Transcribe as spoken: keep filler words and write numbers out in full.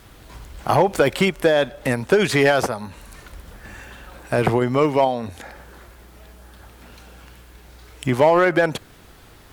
I hope they keep that enthusiasm as we move on. You've already been